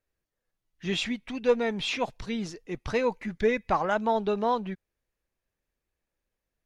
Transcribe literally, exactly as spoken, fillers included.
Je suis tout de même surprise et préoccupée par l'amendement du